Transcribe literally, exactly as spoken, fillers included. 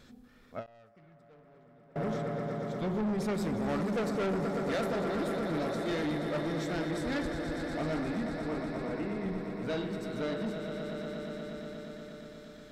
Чтобы не совсем помогли, так сказать, я стал говорить, что у нас я начинаю объяснять, она мне видит, говорит, говори, зайдите, зайдите.